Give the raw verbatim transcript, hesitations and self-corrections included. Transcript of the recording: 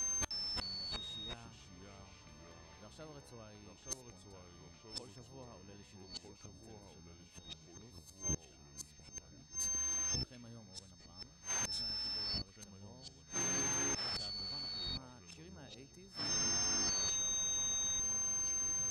שישייה, ועכשיו הרצועה היא כל שבוע עולה לשידור כל שבוע עולה לשידור לכם היום אורן אברהם לכם היום אורן אברהם כמובן הפרמה שירים מה-שמונים